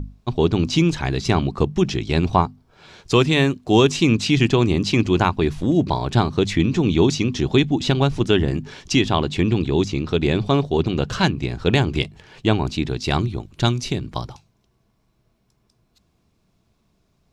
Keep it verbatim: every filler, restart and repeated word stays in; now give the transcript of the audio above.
活动精彩的项目可不止烟花。昨天，国庆七十周年庆祝大会服务保障和群众游行指挥部相关负责人介绍了群众游行和联欢活动的看点和亮点。央广记者蒋勇、张倩报道。